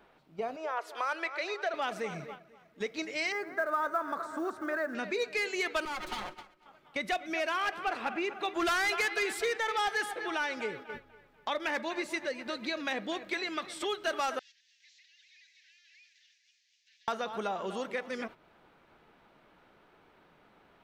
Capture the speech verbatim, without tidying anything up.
यानी आसमान में कई दरवाजे हैं, लेकिन एक दरवाजा मखसूस मेरे नबी के लिए बना था कि जब मेराज पर हबीब को बुलाएंगे तो इसी दरवाजे से बुलाएंगे, और महबूब इसी तो ये महबूब के लिए मखसूस दरवाजा खुला। हुजूर कहते हैं